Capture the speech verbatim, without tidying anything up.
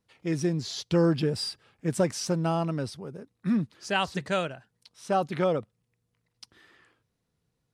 is in Sturgis. It's like synonymous with it. South Dakota. South Dakota.